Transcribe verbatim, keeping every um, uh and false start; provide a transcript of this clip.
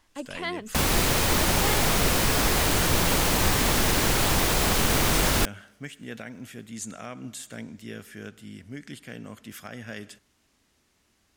I can't. Wir möchten dir danken für diesen Abend, danken dir für die Möglichkeit und auch die Freiheit,